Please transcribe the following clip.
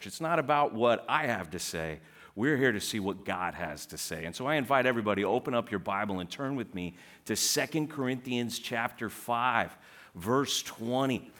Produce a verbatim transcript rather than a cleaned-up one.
It's not about what I have to say. We're here to see what God has to say. And so I invite everybody, open up your Bible and turn with me to Second Corinthians chapter five, verse twenty.